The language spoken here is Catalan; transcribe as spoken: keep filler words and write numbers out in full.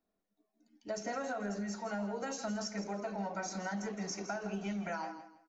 Les seves obres més conegudes són les que porta com a personatge principal Guillem Brown.